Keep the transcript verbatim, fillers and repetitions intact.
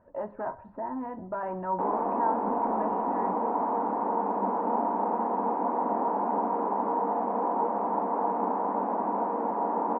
is represented by Nobles County Commissioner